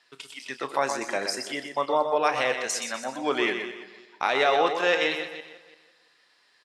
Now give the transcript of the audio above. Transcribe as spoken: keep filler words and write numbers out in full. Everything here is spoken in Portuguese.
o que ele tentou fazer, cara. Eu sei que ele mandou uma bola reta, assim, na mão do goleiro. Aí a outra, ele